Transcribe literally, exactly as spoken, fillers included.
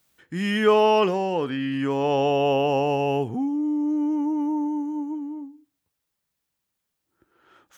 Yo-lo-di-yo.